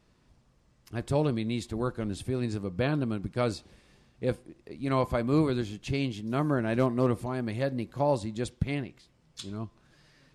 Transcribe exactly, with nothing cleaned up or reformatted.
I told him he needs to work on his feelings of abandonment, because if, you know, if I move or there's a change in number and I don't notify him ahead and he calls, he just panics, you know.